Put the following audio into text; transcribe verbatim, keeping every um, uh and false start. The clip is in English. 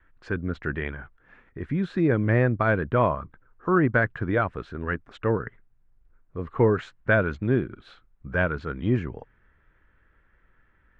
said Mister Dana. "If you see a man bite a dog, hurry back to the office and write the story. Of course, that is news. That is unusual."